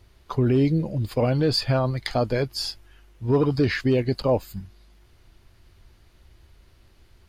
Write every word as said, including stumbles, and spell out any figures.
Kollegen und Freundesherrn Gradetz wurde schwer getroffen.